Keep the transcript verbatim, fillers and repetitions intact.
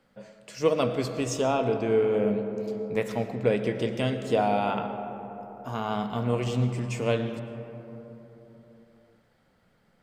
Toujours un peu spécial de, d'être en couple avec quelqu'un qui a un, un origine culturelle